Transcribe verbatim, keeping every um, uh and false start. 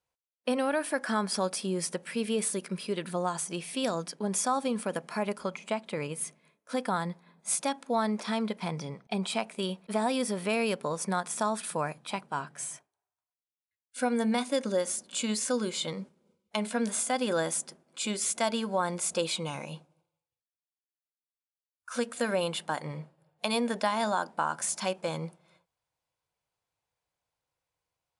In order for COMSOL to use the previously computed velocity field when solving for the particle trajectories, click on Step one Time Dependent and check the Values of Variables Not Solved For checkbox. From the Method list, choose Solution, and from the Study list, choose Study one Stationary. Click the Range button, and in the dialog box type in